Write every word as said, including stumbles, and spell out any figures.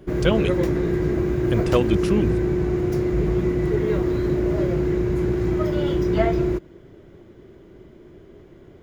Tell me, and tell the truth.